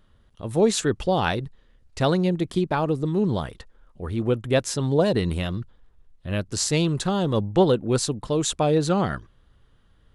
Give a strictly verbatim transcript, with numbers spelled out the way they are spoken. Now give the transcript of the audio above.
A voice replied, telling him to keep out of the moonlight, or he would get some lead in him, and at the same time a bullet whistled close by his arm.